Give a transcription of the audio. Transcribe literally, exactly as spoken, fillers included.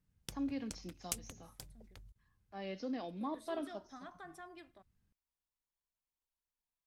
참기름 진짜 비싸. 참기름. 나 예전에 엄마 아빠랑 심지어 같이 방앗간 참기름도